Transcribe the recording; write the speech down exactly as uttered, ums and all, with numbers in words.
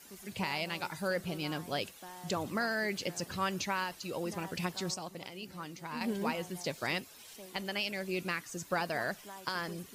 Okay, and I got her opinion of like, don't merge. It's a contract. You always want to protect yourself in any contract. Mm-hmm. Why is this different? And then I interviewed Max's brother. Um,